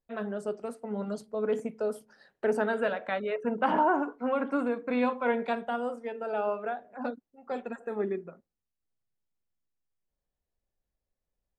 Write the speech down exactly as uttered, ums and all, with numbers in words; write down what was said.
más nosotros como unos pobrecitos personas de la calle sentados muertos de frío, pero encantados viendo la obra. Un contraste muy lindo.